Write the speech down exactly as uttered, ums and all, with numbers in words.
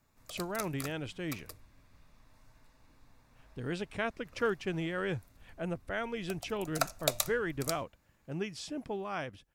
surrounding Anastasia. There is a Catholic church in the area, and the families and children are very devout and lead simple lives